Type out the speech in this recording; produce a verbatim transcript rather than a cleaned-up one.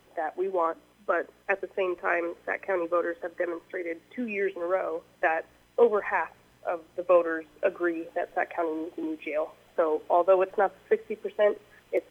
that we want. But at the same time, Sac County voters have demonstrated two years in a row that over half of the voters agree that Sac County needs a new jail. So although it's not sixty percent, it's